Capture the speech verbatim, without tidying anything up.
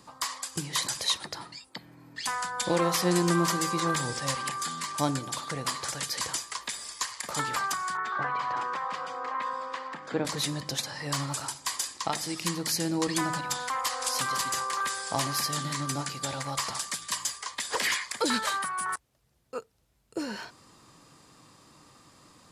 見失ってしまった。俺は青年の目撃情報を頼りに犯人の隠れ家にたどり着いた。鍵は開いていた。暗くじめっとした部屋の中、厚い金属製の檻の中には先日見たあの青年の亡骸があった。うっうっ